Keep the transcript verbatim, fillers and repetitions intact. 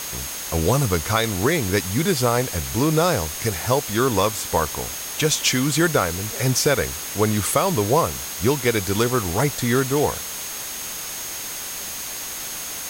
A one-of-a-kind ring that you design at Blue Nile can help your love sparkle. Just choose your diamond and setting. When you've found the one, you'll get it delivered right to your door.